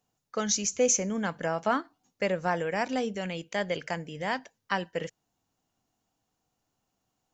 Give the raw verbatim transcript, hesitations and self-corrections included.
Consisteix en una prova per valorar la idoneïtat del candidat al perfil.